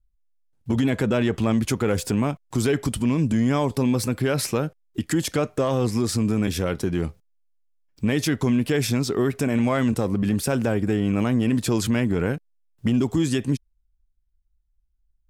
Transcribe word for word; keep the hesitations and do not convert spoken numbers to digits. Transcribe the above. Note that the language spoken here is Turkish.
Bugüne kadar yapılan birçok araştırma, Kuzey Kutbu'nun dünya ortalamasına kıyasla iki üç kat daha hızlı ısındığını işaret ediyor. Nature Communications Earth and Environment adlı bilimsel dergide yayınlanan yeni bir çalışmaya göre bin dokuz yüz yetmiş